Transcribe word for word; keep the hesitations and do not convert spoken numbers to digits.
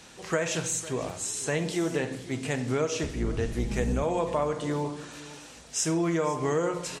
precious to us. Thank you that we can worship you, that we can know about you through your word.